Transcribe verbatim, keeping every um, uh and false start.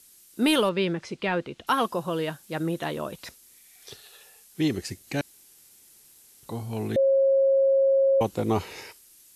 Milloin viimeksi käytit alkoholia ja mitä joit? Viimeksi käytin alkoholia vuotena